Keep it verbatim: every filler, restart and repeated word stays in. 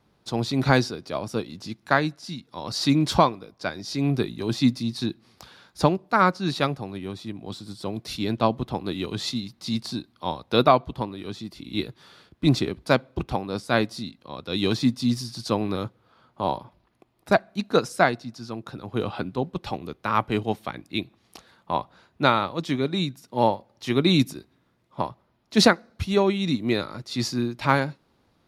重新开始的角色，以及该季、哦、新创的崭新的游戏机制，从大致相同的游戏模式之中体验到不同的游戏机制、哦、得到不同的游戏体验，并且在不同的赛季、哦、的游戏机制之中呢、哦，在一个赛季之中可能会有很多不同的搭配或反应。哦、那我举个例子，哦、举个例子、哦，就像 P O E 里面啊，其实它